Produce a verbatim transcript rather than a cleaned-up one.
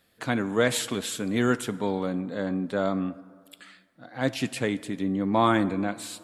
kind of restless and irritable and, and um, agitated in your mind, and that's